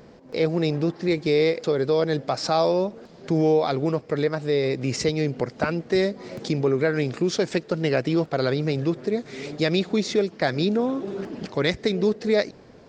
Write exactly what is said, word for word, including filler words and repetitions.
Es una industria que, sobre todo en el pasado, tuvo algunos problemas de diseño importantes que involucraron incluso efectos negativos para la misma industria. Y a mi juicio el camino con esta industria